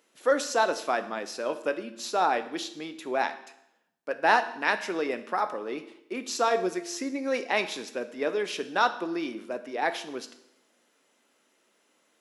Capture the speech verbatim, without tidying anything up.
First satisfied myself that each side wished me to act, but that, naturally and properly, each side was exceedingly anxious that the other should not believe that the action was